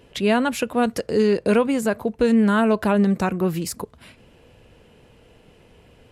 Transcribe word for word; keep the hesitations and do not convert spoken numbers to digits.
Czy ja na przykład y, robię zakupy na lokalnym targowisku.